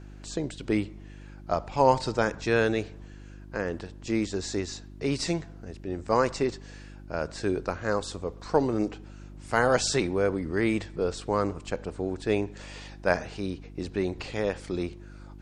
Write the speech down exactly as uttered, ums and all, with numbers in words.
seems to be a part of that journey, and Jesus is eating. He's been invited uh, to the house of a prominent Pharisee, where we read, verse one of chapter fourteen, that he is being carefully